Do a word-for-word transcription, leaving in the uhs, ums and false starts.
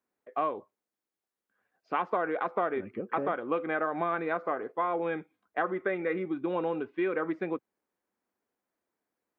oh. So I started, I started, like, okay. I started looking at Armani. I started following everything that he was doing on the field every single